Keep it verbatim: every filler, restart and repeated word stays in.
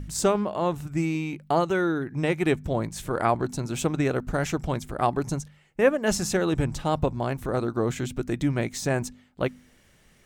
some of the other negative points for Albertsons or some of the other pressure points for Albertsons, they haven't necessarily been top of mind for other grocers, but they do make sense. Like